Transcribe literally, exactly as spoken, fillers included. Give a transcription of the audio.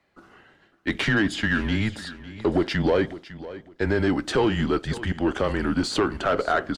It curates to your needs of what you like, and then it would tell you that these people are coming or this certain type of act is